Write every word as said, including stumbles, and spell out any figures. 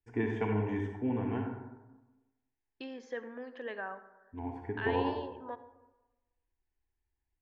que eles chamam de escuna, né? Isso é muito legal. Nossa, que top. Aí